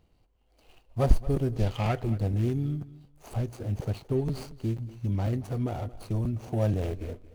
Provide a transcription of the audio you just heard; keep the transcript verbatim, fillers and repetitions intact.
Was würde der Rat unternehmen, falls ein Verstoß gegen die gemeinsame Aktion vorläge?